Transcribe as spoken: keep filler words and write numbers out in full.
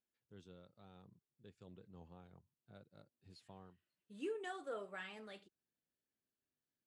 There's a, um, they filmed it in Ohio at uh, his farm. You know, though, Ryan, like